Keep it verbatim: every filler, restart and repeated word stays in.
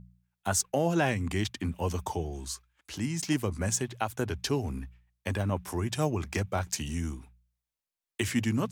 As all are engaged in other calls, please leave a message after the tone and an operator will get back to you. If you do not